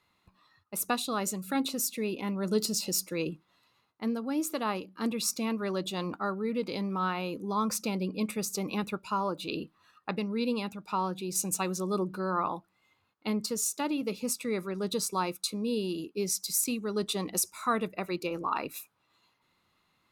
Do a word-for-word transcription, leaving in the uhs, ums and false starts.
I specialize in French history and religious history. And the ways that I understand religion are rooted in my longstanding interest in anthropology. I've been reading anthropology since I was a little girl. And to study the history of religious life, to me, is to see religion as part of everyday life.